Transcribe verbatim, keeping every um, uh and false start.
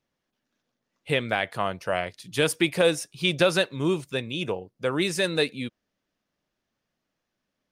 him that contract just because he doesn't move the needle. The reason that you